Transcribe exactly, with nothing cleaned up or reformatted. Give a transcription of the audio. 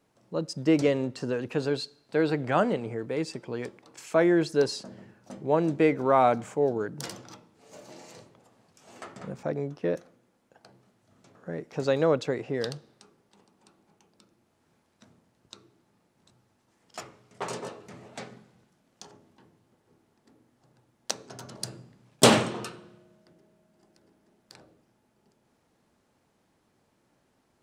let's dig into the, because there's, there's a gun in here, basically. It fires this one big rod forward. And if I can get, right, because I know it's right here.